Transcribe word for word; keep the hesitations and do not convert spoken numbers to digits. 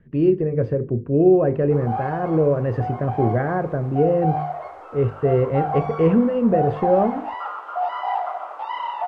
pipí, tienen que hacer pupú, hay que alimentarlo, necesitan jugar también. Este, es, es una inversión